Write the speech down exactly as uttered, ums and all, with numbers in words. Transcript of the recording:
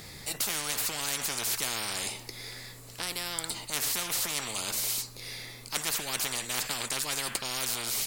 to it flying through the sky. I know. It's so seamless. I'm just watching it now. That's why there are pauses.